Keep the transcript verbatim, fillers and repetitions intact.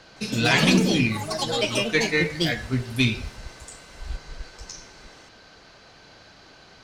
Landing field located at Whitby